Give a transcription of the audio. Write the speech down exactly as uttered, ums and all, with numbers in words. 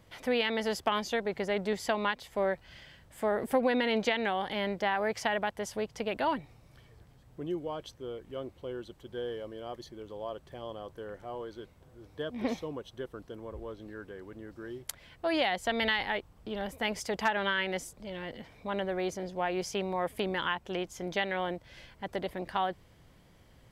three M is a sponsor because they do so much for, for, for women in general, and uh, we're excited about this week to get going. When you watch the young players of today, I mean, obviously there's a lot of talent out there. How is it, the depth is so much different than what it was in your day, wouldn't you agree? Oh yes, I mean, I, I you know, thanks to Title nine is, you know, one of the reasons why you see more female athletes in general and at the different college